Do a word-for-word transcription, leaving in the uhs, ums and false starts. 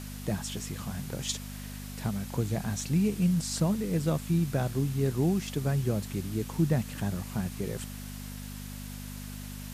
دسترسی خواهند داشت. تمرکز اصلی این سال اضافی بر روی رشد و یادگیری کودک قرار خواهد گرفت.